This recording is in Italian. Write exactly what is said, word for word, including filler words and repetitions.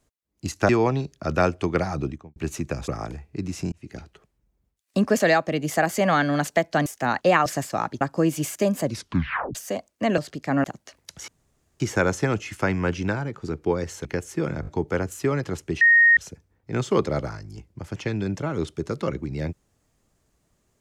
Installazioni ad alto grado di complessità sociale e di significato. In questo le opere di Saraceno hanno un aspetto animista e ha lo stesso abito, la coesistenza di specie nell'auspicano. Sì, Saraceno ci fa immaginare cosa può essere la creazione, la cooperazione tra specie diverse, e non solo tra ragni, ma facendo entrare lo spettatore, quindi anche